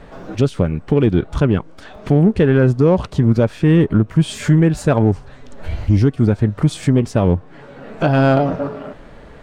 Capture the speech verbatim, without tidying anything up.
Just One, pour les deux, très bien. Pour vous, quel est l'as d'or qui vous a fait le plus fumer le cerveau? Du jeu qui vous a fait le plus fumer le cerveau? euh...